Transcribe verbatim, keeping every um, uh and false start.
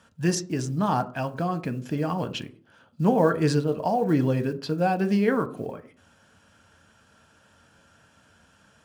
This is not Algonquin theology, nor is it at all related to that of the Iroquois.